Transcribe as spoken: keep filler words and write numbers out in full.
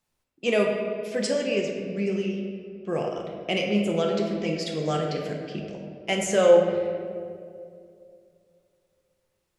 You know, fertility is really broad, and it means a lot of different things to a lot of different people, and so